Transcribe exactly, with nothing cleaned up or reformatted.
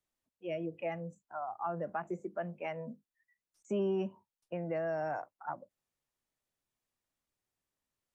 yeah, you can, uh, all the participants can see in the uh,